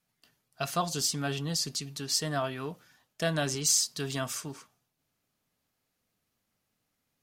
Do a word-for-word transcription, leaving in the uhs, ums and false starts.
À force de s'imaginer ce type de scénario, Thanasis devient fou.